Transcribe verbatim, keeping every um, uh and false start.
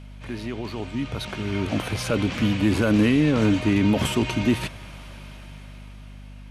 Plaisir aujourd'hui parce qu'on fait ça depuis des années, des morceaux qui défilent.